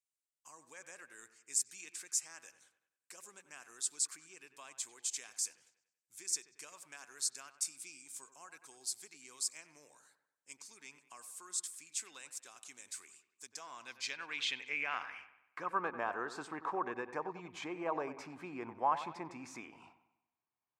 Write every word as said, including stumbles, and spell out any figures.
Our web editor is Beatrix Haddon. Government Matters was created by George Jackson. Visit gov matters dot t v for articles, videos, and more, including our first feature-length documentary, The Dawn of Generation A I. Government Matters is recorded at W J L A T V in Washington, D C